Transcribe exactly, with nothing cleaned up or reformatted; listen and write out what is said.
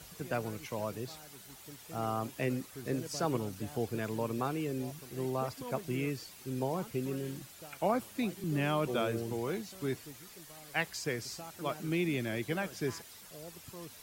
that they want to try this. Um, and, and someone will be forking out a lot of money, and it'll last a couple of years, in my opinion. And I think nowadays, boys, with access, like media now, you can access